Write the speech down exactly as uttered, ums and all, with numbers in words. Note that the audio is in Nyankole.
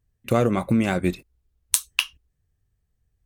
emitwaro makumi abiri.